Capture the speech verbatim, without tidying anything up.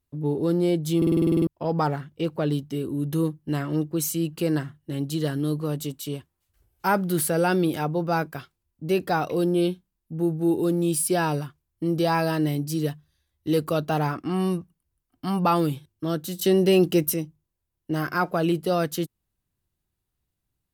bụ onye ji ọ gbara ịkwalite udo na nkwụsi ike na Naịjirịa n'oge ọchịchị ya. Abdulsalami Abubakar dịka onye bụbu onyeisiala ndị agha Naịjirịa lekọtara mgbanwe n'ọchịchị ndị nkịtị na-akwalite ọchịchị